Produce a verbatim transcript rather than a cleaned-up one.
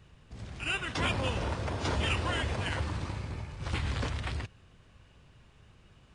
Another grub hole! Get a frag in there!